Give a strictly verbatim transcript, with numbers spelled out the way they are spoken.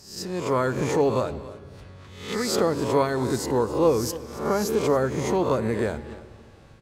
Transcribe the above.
Set dryer control button. To restart the dryer with its door closed, press the dryer control button again.